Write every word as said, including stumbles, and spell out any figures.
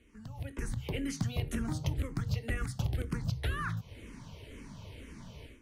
With this industry until I'm stupid rich, and now I'm stupid rich.